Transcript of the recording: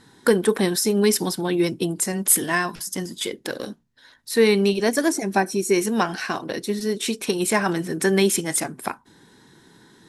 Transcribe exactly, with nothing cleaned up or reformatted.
跟你做朋友是因为什么什么原因这样子啦，我是这样子觉得。所以你的这个想法其实也是蛮好的，就是去听一下他们真正内心的想法。